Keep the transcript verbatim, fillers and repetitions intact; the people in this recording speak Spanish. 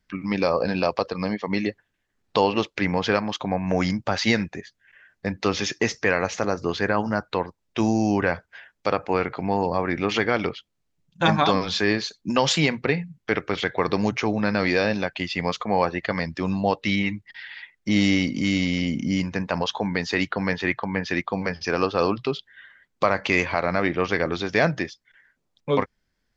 mi lado, en el lado paterno de mi familia, todos los primos éramos como muy impacientes. Entonces, esperar hasta las dos era una tortura para poder como abrir los regalos. Ajá. Entonces, no siempre, pero pues recuerdo mucho una Navidad en la que hicimos como básicamente un motín y, y- y intentamos convencer y convencer y convencer y convencer a los adultos para que dejaran abrir los regalos desde antes.